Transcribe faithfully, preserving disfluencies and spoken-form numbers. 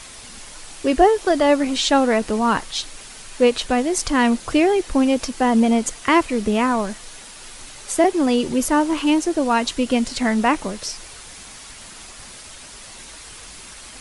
We both looked over his shoulder at the watch, which by this time clearly pointed to five minutes after the hour. Suddenly, we saw the hands of the watch begin to turn backwards.